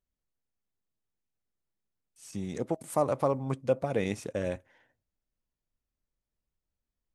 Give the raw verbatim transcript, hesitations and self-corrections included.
Sim, eu povo fala, fala muito da aparência. É.